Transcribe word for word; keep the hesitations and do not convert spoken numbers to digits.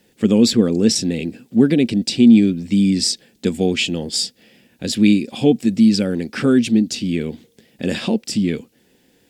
for those who are listening, we're going to continue these devotionals as we hope that these are an encouragement to you and a help to you